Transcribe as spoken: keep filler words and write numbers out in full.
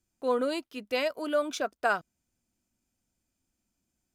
कोणूय कितेंय उलोवंक शकता.